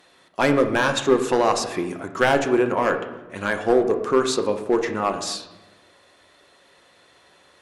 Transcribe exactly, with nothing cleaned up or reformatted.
I am a master of philosophy, a graduate in art, and I hold the purse of a Fortunatus.